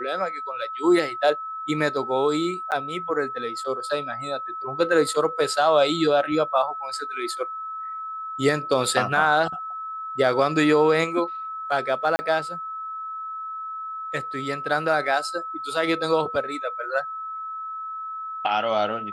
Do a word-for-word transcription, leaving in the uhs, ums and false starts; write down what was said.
problema que con las lluvias y tal, y me tocó ir a mí por el televisor, o sea, imagínate, tronco el televisor pesado ahí, yo de arriba para abajo con ese televisor. Y entonces, Ajá. nada, ya cuando yo vengo para acá, para la casa, estoy entrando a la casa, y tú sabes que yo tengo dos perritas, ¿verdad? Claro, claro.